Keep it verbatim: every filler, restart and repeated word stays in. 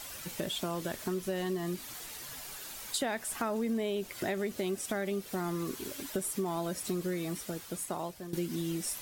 official that comes in and checks how we make everything, starting from the smallest ingredients like the salt and the yeast